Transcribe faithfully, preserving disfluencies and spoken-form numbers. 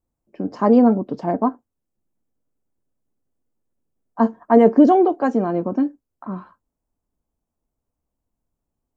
좀 잔인한 것도 잘 봐? 아, 아니야. 그 정도까진 아니거든? 아,